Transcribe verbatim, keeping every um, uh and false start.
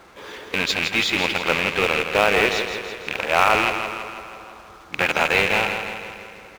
en el Santísimo Sacramento del altar es real, verdadera,